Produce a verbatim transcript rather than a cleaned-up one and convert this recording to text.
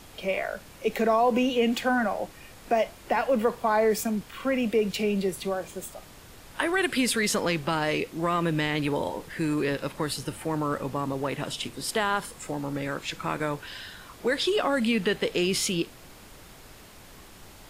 care. It could all be internal, but that would require some pretty big changes to our system. I read a piece recently by Rahm Emanuel, who, of course, is the former Obama White House chief of staff, former mayor of Chicago, where he argued that the A C